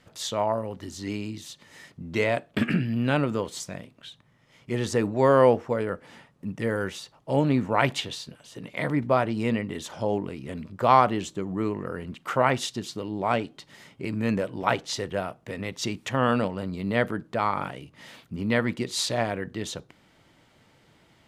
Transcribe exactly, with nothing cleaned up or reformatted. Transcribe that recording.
sorrow, disease, debt, none of those things. It is a world where there's only righteousness, and everybody in it is holy, and God is the ruler, and Christ is the light, amen, that lights it up, and it's eternal, and you never die, and you never get sad or disappointed.